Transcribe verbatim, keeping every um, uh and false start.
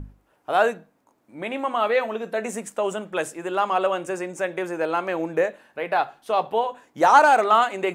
அதாவது மினிமமாவே உங்களுக்கு thirty six thousand plus இது இல்லாமல் அலவன்சஸ் இன்சென்டிவ்ஸ் இது எல்லாமே உண்டு ரைட்டா. ஸோ அப்போ யாரெல்லாம் இந்த